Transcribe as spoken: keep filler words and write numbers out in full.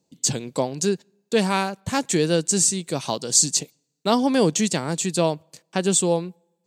成功，这对他他觉得这是一个好的事情。然后后面我继续讲下去之后，他就说